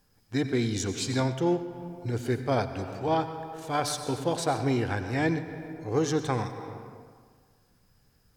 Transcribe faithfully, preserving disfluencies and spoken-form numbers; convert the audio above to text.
des pays occidentaux ne fait pas de poids face aux forces armées iraniennes, rejetant